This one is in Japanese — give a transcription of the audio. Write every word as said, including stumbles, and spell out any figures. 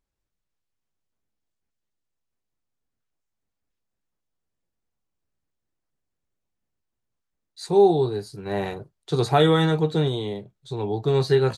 そうですね。ちょっと幸いなことに、その僕の生活